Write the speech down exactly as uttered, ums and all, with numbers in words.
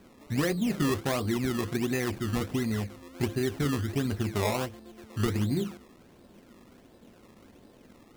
Не одни свои фазы имели определяющее значение при совершении системных ритуалов, другие